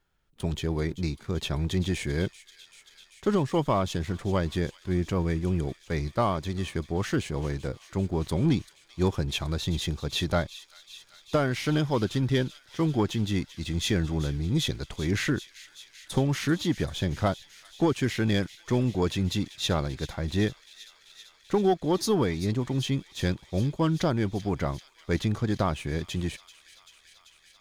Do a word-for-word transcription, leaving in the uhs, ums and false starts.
总结为李克强经济学。这种说法显示出外界对于这位拥有北大经济学博士学位的中国总理有很强的信心和期待。但十年后的今天，中国经济已经陷入了明显的颓势。从实际表现看，过去十年中国经济下了一个台阶。中国国资委研究中心前宏观战略部部长、北京科技大学经济学